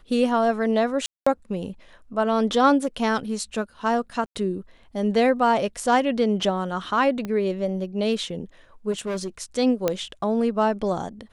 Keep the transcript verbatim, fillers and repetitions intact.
He, however, never struck me, but on John's account he struck Hiokatu, and thereby excited in John a high degree of indignation, which was extinguished only by blood.